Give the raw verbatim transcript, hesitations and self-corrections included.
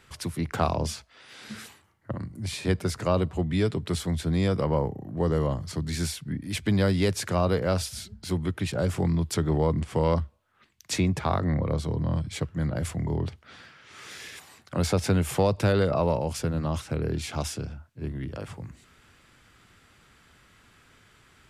Zu viel Chaos. Ich hätte es gerade probiert, ob das funktioniert, aber whatever. So dieses, ich bin ja jetzt gerade erst so wirklich iPhone-Nutzer geworden, vor zehn Tagen oder so. Ne? Ich habe mir ein iPhone geholt. Und es hat seine Vorteile, aber auch seine Nachteile. Ich hasse irgendwie iPhone.